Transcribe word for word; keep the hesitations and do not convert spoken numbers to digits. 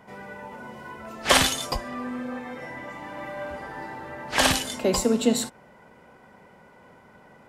Okay, so we just